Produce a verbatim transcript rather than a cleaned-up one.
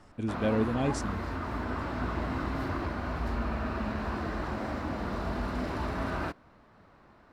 It is better than Iceland.